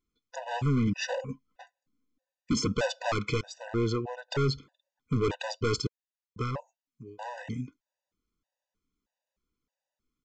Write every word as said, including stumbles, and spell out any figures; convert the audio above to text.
Hmm. It's the best podcast there is at what it does, and what it's best about Wolverine.